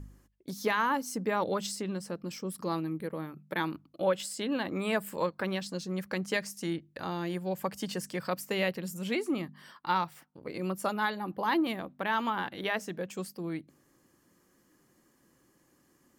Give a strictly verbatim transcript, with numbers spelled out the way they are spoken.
Я себя очень сильно соотношу с главным героем. Прям очень сильно. Не в, конечно же, не в контексте а, его фактических обстоятельств в жизни, а в эмоциональном плане прямо я себя чувствую